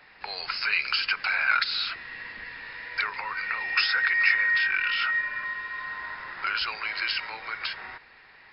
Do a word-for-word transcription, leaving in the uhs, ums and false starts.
all things to pass. There are no second chances. There's only this moment